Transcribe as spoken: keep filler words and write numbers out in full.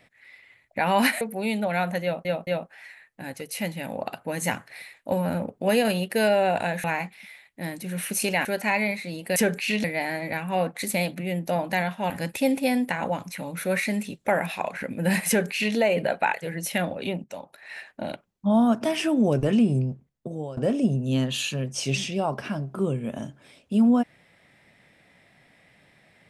然后就不运动，然后他就就就呃就劝劝我，我讲我我有一个呃说来。嗯，就是夫妻俩说他认识一个就知的人，然后之前也不运动，但是后来个天天打网球，说身体倍儿好什么的，就之类的吧，就是劝我运动。嗯哦，但是我的理我的理念是，其实要看个人，因为